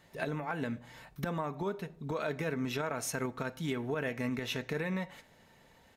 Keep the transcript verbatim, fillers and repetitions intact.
المعلم دما گوت گو اگر مجارا سروکاتی وره گنگشکرن